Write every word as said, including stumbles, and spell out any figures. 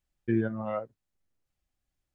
यार